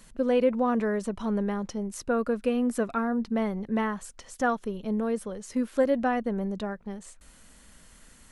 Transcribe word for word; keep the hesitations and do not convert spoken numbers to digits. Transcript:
Belated wanderers upon the mountain spoke of gangs of armed men, masked, stealthy, and noiseless, who flitted by them in the darkness.